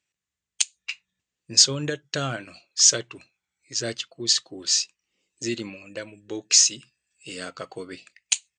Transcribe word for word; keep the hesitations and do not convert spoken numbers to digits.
Nsonda ttaano ssatu eza kikuusikuusi ziri munda mu bbookisi eya kakobe.